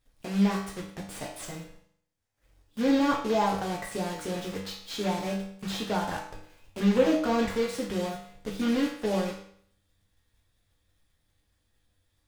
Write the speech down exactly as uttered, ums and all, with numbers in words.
and that upsets him. "You're not well, Alexey Alexandrovitch," she added, and she got up, and he would have gone towards the door, but he moved forward